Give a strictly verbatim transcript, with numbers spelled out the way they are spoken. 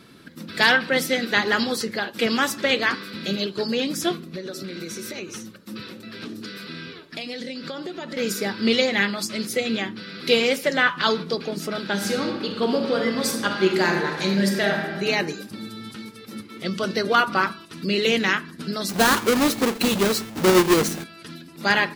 Karol presenta la música que más pega en el comienzo del dos mil dieciséis. En el rincón de Patricia, Milena nos enseña qué es la autoconfrontación y cómo podemos aplicarla en nuestro día a día. En Ponte Guapa, Milena nos da unos truquillos de belleza para